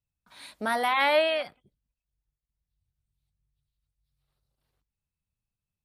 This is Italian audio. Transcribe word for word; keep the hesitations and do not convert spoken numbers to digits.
Ma lei